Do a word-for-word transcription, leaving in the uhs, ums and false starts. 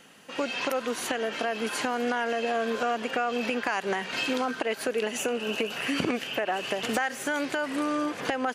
Cu produsele tradiționale, adică din carne. Numai prețurile sunt un pic perate, dar sunt pe măsură.